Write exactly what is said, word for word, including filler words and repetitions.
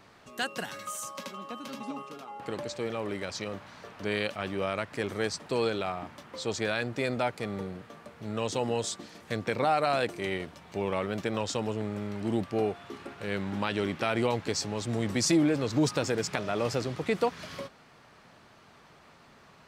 está atrás. Creo que estoy en la obligación de ayudar a que el resto de la sociedad entienda que no somos gente rara, de que probablemente no somos un grupo eh, mayoritario, aunque somos muy visibles, nos gusta ser escandalosas un poquito.